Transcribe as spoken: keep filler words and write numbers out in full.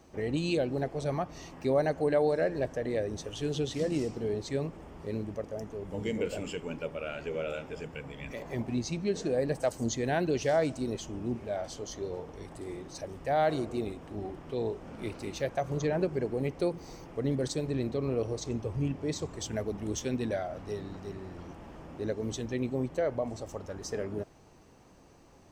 algunas cosas más que van a colaborar en las tareas de inserción social y de prevención en un departamento. ¿Con qué inversión se cuenta para llevar adelante ese emprendimiento? En principio el Ciudadela está funcionando ya y tiene su dupla socio este, sanitaria y tiene tu, todo, este, ya está funcionando, pero con esto, con una inversión del entorno de los doscientos mil pesos, que es una contribución de la, del, del, de la Comisión Técnico Mixta, vamos a fortalecer algunas.